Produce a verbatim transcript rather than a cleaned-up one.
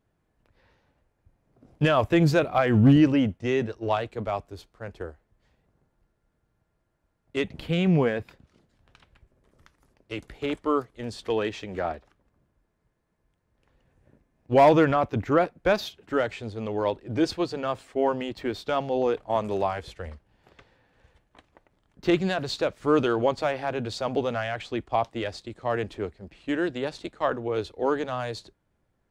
Now, things that I really did like about this printer. It came with a paper installation guide. While they're not the dire- best directions in the world, this was enough for me to assemble it on the live stream. Taking that a step further, once I had it assembled and I actually popped the S D card into a computer, the S D card was organized